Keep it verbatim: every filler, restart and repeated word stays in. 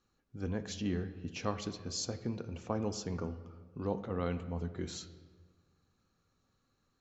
The next year he charted his second and final single, "Rock Around Mother Goose".